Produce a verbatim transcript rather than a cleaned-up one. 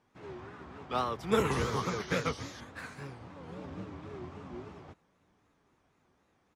That's no.